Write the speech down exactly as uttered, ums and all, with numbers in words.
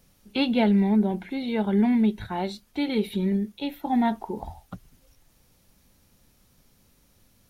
Également dans plusieurs longs métrages, téléfilms et formats courts.